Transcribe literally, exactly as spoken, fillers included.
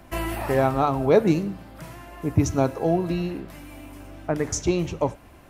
Kaya nga ang wedding, it is not only an exchange of